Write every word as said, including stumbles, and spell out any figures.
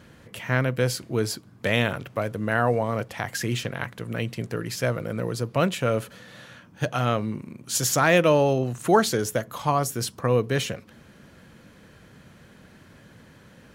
cannabis was banned by the Marijuana Taxation Act of nineteen thirty-seven. And there was a bunch of um, societal forces that caused this prohibition.